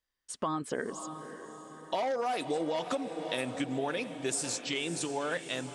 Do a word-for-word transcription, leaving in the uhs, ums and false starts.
Sponsors. All right, well, welcome and good morning. This is James Orr, and